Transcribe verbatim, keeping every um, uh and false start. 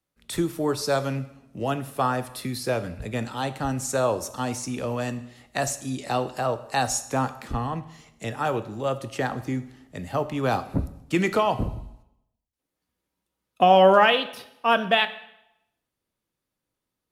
two four seven, one five two seven. Again, Icon Cells, I C O N S E L L S dot com. And I would love to chat with you and help you out. Give me a call. All right, I'm back.